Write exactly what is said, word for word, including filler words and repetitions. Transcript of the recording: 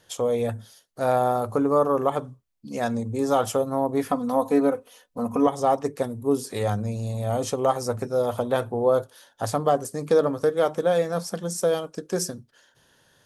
شوية. آه كل مرة الواحد يعني بيزعل شوية إن هو بيفهم إن هو كبر، وإن كل لحظة عدت كانت جزء. يعني عيش اللحظة كده، خليها جواك، عشان بعد سنين كده لما ترجع تلاقي نفسك لسه يعني بتبتسم.